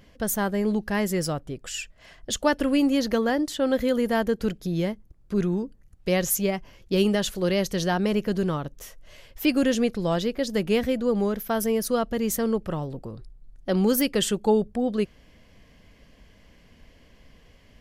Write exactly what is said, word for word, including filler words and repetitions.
passada em locais exóticos. As quatro Índias galantes são na realidade a Turquia, Peru, Pérsia e ainda as florestas da América do Norte. Figuras mitológicas da guerra e do amor fazem a sua aparição no prólogo. A música chocou o público